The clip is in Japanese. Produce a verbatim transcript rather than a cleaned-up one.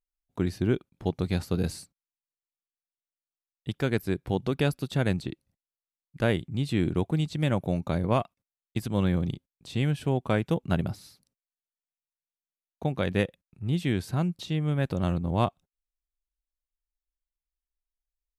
お送りするポッドキャストです。いっかげつポッドキャストチャレンジだいにじゅうろくにちめの今回はいつものようにチーム紹介となります。今回でにじゅうさんチーム目となるのは